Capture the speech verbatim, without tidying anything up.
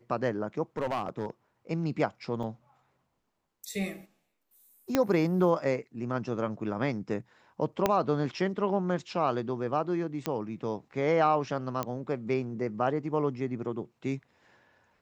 padella che ho provato e mi piacciono, sì, io prendo e li mangio tranquillamente. Ho trovato nel centro commerciale dove vado io di solito, che è Auchan, ma comunque vende varie tipologie di prodotti,